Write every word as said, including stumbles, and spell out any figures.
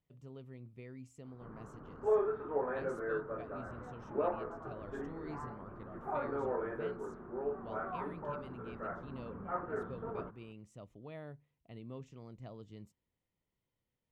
of delivering very similar messages. Hello, this is Orlando I spoke about using social media to tell our stories and market our fairs or events, while Aaron came in and gave the keynote and spoke about being self-aware and emotional intelligence.